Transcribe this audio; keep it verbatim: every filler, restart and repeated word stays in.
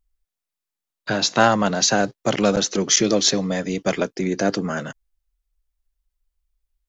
Està amenaçat per la destrucció del seu medi per l'activitat humana.